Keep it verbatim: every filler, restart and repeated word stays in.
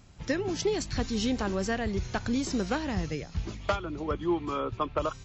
تم وشنو هي الاستراتيجيه نتاع الوزاره للتقليص من الظاهره هذيا؟ فعلا هو اليوم تم تلقي